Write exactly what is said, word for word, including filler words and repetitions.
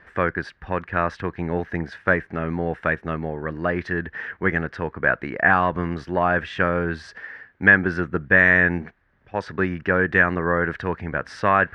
focused podcast talking all things Faith No More, Faith No More related. We're going to talk about the albums, live shows, members of the band, possibly go down the road of talking about side